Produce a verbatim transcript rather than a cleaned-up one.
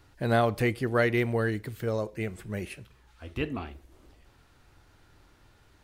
And that will take you right in where you can fill out the information. I did mine.